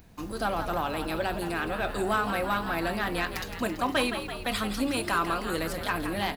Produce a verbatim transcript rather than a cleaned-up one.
พูดตลอดตลอดอะไรเงี้ยเวลามีงานว่าแบบเออว่างไหมว่างไหมแล้วงานเนี้ยเหมือนต้องไปไปทำที่อเมริกามั้งหรืออะไรสักอย่างนึงนี่แหละ